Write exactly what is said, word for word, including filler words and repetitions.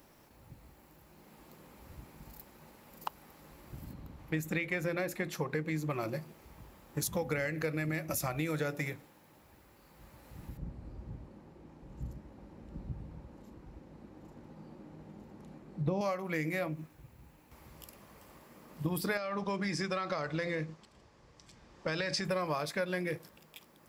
इस तरीके से ना इसके छोटे पीस बना लें, इसको ग्राइंड करने में आसानी हो जाती है। दो आड़ू लेंगे हम, दूसरे आड़ू को भी इसी तरह काट लेंगे। पहले अच्छी तरह वॉश कर लेंगे,